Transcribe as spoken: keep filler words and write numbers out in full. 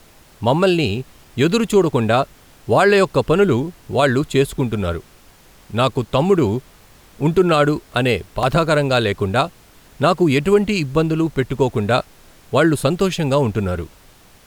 మమ్మల్ని ఎదురు చూడకుండా వాళ్ళ యొక్క పనులు వాళ్ళు చేసుకుంటున్నారు. నాకు తమ్ముడు ఉంటున్నాడు అనే బాధాకరంగా లేకుండా, నాకు ఎటువంటి ఇబ్బందులు పెట్టుకోకుండా వాళ్ళు సంతోషంగా ఉంటున్నారు.